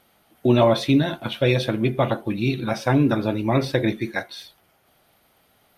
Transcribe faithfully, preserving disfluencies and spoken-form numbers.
Una bacina es feia servir per recollir la sang dels animals sacrificats.